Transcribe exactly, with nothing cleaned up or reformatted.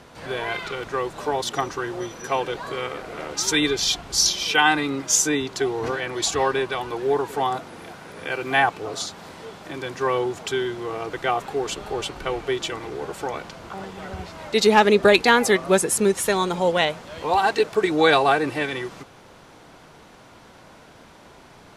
that uh, drove cross-country. We called it the uh, Sea to Sh Shining Sea Tour, and we started on the waterfront at Annapolis and then drove to uh, the golf course, of course, at Pebble Beach on the waterfront. Oh my gosh. Did you have any breakdowns, or was it smooth sailing the whole way? Well, I did pretty well. I didn't have any